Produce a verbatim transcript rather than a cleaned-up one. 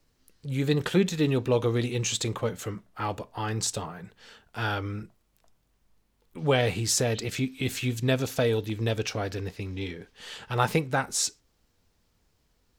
you've included in your blog a really interesting quote from Albert Einstein, um, where he said, if you if you've never failed, you've never tried anything new. And I think that's